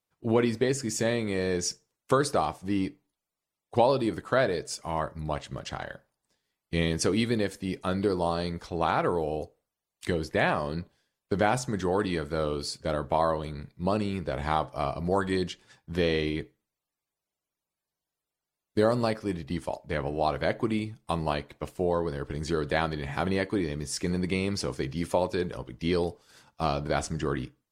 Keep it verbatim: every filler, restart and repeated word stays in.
What he's basically saying is, first off, the quality of the credits are much, much higher. And so even if the underlying collateral goes down, the vast majority of those that are borrowing money, that have a mortgage, they, they're unlikely to default. They have a lot of equity, unlike before when they were putting zero down, they didn't have any equity, they didn't have any skin in the game. So if they defaulted, no big deal. Uh, the vast majority